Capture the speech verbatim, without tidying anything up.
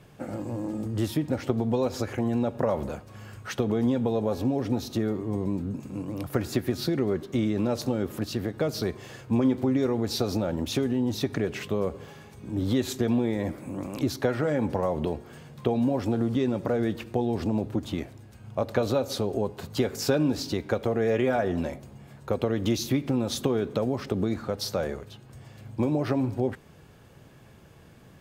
Действительно, чтобы была сохранена правда, чтобы не было возможности фальсифицировать и на основе фальсификации манипулировать сознанием. Сегодня не секрет, что если мы искажаем правду, то можно людей направить по ложному пути, отказаться от тех ценностей, которые реальны, которые действительно стоят того, чтобы их отстаивать. Мы можем, в общем,